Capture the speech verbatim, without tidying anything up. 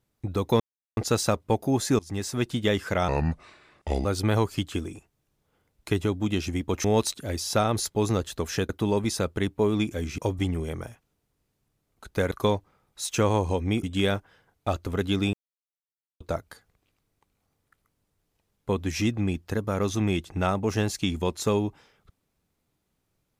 Dokonca sa pokúsil znesvetiť aj chrám, ale sme ho chytili. Keď ho budeš vypočuť, aj sám spoznať to všetko. Tertulovi sa pripojili aj ži- obviňujeme. Kterko, z čoho ho my vidia a tvrdili tak. Pod Židmi treba rozumieť náboženských vodcov,